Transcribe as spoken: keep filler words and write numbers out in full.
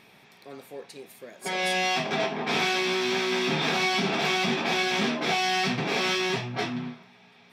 on the fourteenth fret. So